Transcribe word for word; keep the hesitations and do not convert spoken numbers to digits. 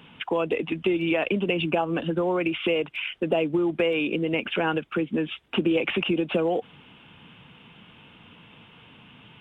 squad. The uh, Indonesian government has already said that they will be in the next round of prisoners to be executed. So all